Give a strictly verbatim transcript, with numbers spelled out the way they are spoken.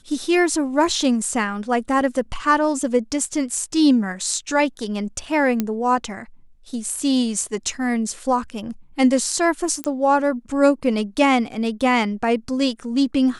he hears a rushing sound like that of the paddles of a distant steamer striking and tearing the water. He sees the terns flocking, and the surface of the water broken again and again by bleak leaping